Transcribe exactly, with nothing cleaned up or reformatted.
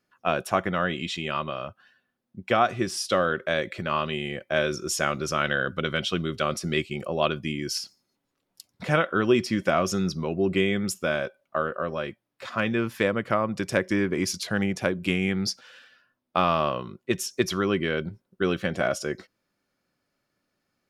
uh, Takanori Ishiyama got his start at Konami as a sound designer, but eventually moved on to making a lot of these kind of early two thousands mobile games that are, are like kind of Famicom detective Ace Attorney type games. Um, it's it's really good, really fantastic.